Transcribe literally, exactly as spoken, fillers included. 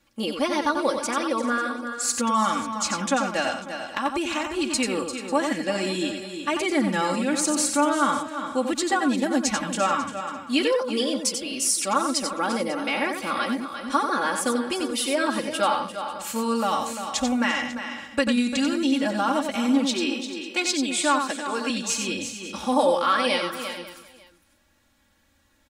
你会来帮我加油吗 ？Strong， 强壮的。I'll be happy to， 我很乐意。I didn't know you're so strong， 我不知道你那么强壮。You don't need to be strong to run in a marathon， 跑马拉松并不需要很壮。Full of， 充满。But you do need a lot of energy， 但是你需要很多力气。Oh, I am